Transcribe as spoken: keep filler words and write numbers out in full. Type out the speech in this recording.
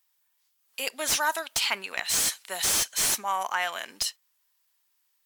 It was rather tenuous, this small island.